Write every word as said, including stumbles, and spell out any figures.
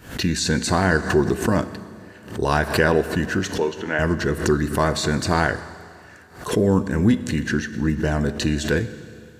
two cents higher toward the front. Live cattle futures closed an average of thirty-five cents higher. Corn and wheat futures rebounded Tuesday.